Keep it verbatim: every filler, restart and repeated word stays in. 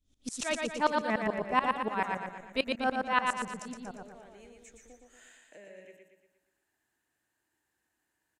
You strike the telegram with a bad wire. Big bug fast to the depot.